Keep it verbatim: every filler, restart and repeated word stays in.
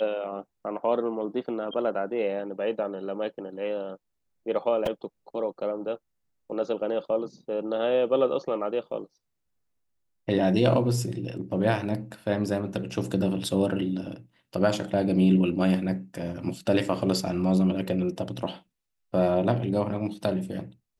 عن حوار المالديف إنها بلد عادية، يعني بعيد عن الأماكن اللي هي بيروحوها لعيبة الكورة والكلام ده والناس الغنية خالص، إنها هي بلد أصلا عادية خالص. هي عادية اه بس ال- الطبيعة هناك فاهم زي ما انت بتشوف كده في الصور ال- الطبيعة شكلها جميل والمياه هناك مختلفة خالص عن معظم الأماكن اللي انت بتروحها. فلا الجو هناك مختلف يعني.